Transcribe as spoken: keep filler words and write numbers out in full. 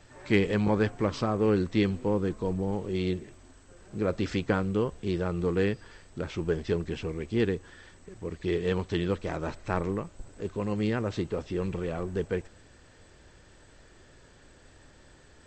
que hemos desplazado el tiempo de cómo ir gratificando y dándole la subvención que eso requiere, porque hemos tenido que adaptar la economía a la situación real de